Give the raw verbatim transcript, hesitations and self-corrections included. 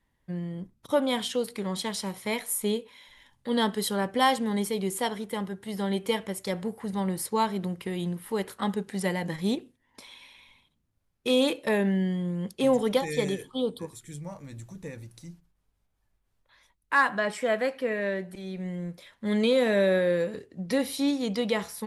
Mmh, première chose que l'on cherche à faire, c'est on est un peu sur la plage, mais on essaye de s'abriter un peu plus dans les terres parce qu'il y a beaucoup de vent le soir et donc heu, il nous faut être un peu plus à l'abri et hem et Et on du coup, regarde s'il y a des t'es... fruits autour. Excuse-moi, mais du coup, t'es avec qui? Ah bah, je suis avec, heu, des, mmh, on est, heu, deux filles et deux garçons.